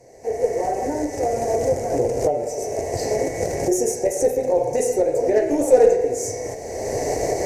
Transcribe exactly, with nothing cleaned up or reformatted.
No, not necessary. This is specific of this Swaraj. There are two Swarajitis.